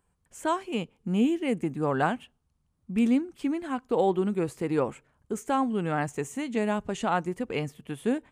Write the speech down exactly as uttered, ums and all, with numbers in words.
Sahi neyi reddediyorlar? Bilim kimin haklı olduğunu gösteriyor. İstanbul Üniversitesi Cerrahpaşa Adli Tıp Enstitüsü